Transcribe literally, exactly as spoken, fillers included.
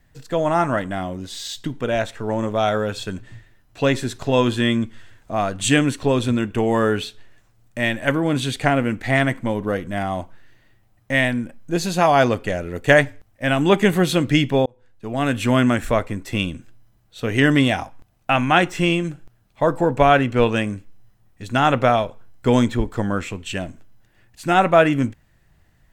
What's going on right now? This stupid-ass coronavirus and places closing, uh, gyms closing their doors, and everyone's just kind of in panic mode right now. And this is how I look at it, okay? And I'm looking for some people that want to join my fucking team. So hear me out. On my team, hardcore bodybuilding is not about going to a commercial gym. It's not about even